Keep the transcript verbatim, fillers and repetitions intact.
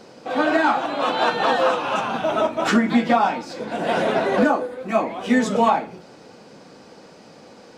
Cut it out. Creepy guys. No, no, here's why.